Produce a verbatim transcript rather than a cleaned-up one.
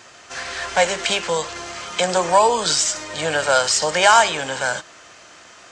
by the people in the Rose universe or the I universe.